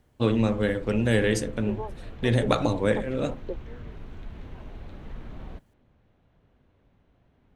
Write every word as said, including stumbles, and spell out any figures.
Rồi nhưng mà về vấn đề đấy sẽ cần liên hệ bác bảo vệ nữa.